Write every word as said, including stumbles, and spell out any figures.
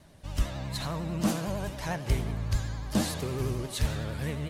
ठाउँमा थाले जस्तो छ है।